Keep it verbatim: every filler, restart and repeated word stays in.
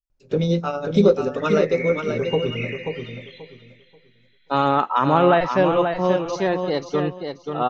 তুমি আহ, কি করতে চাও, তোমার লাইফে তোমার কি লক্ষ্য কি তোমার? আহ আমার লাইফের লক্ষ্য হচ্ছে আর কি একজন